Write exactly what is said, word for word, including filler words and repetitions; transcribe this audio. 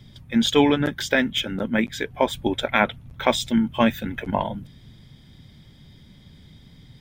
Install an extension that makes it possible to add custom Python commands.